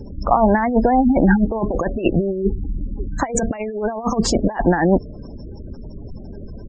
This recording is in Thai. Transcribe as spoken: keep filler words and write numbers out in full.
ก่อนหน้านี้ก็ยังเห็นทำตัวปกติดีใครจะไปรู้แล้วว่าเขาคิดแบบนั้น